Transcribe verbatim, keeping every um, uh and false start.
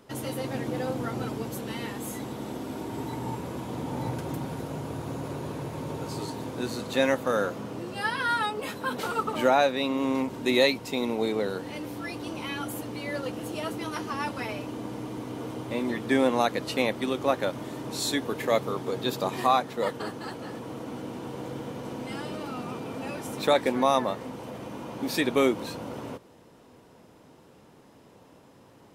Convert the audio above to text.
It says they better get over, I'm going to whoop some ass. This is, this is Jennifer. No, no. Driving the eighteen wheeler. And freaking out severely because he has me on the highway. And you're doing like a champ. You look like a super trucker, but just a hot trucker. No, no super Trucking trucker. Mama. You see the boobs.